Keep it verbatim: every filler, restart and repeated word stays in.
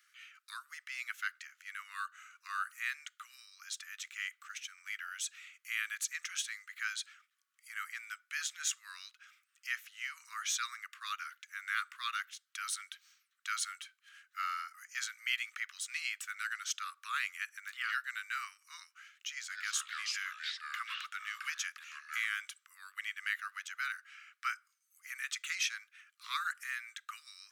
Are we being effective? You know, our, our end goal is to educate Christian leaders, and it's interesting because, you know, in the business world, if you are selling a product and that product doesn't doesn't uh, isn't meeting people's needs, then they're going to stop buying it, and then yeah. you're going to know, oh, geez, I guess we need to come up with a new widget, and or we need to make our widget better. But in education, our end goal